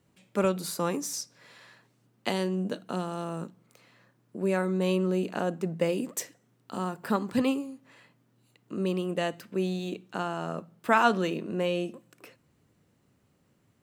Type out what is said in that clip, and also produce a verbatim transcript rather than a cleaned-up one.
Produções, and uh, we are mainly a debate uh, company, meaning that we uh, proudly make